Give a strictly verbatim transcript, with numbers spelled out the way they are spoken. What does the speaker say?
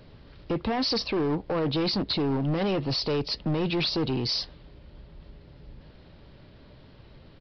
It passes through or adjacent to many of the state's major cities.